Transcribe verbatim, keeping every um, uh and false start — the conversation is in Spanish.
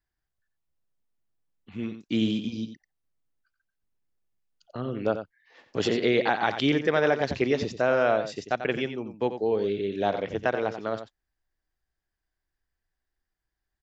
Ujú. Y, y- anda. Pues eh, eh, a- aquí el tema de la casquería se está, se está perdiendo un poco. Eh, las recetas relacionadas.